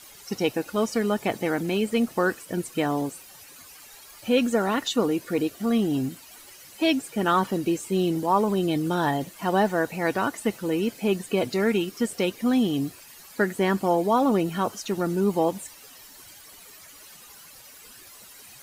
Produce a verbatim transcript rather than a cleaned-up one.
to take a closer look at their amazing quirks and skills. Pigs are actually pretty clean. Pigs can often be seen wallowing in mud. However, paradoxically, pigs get dirty to stay clean. For example, wallowing helps to remove old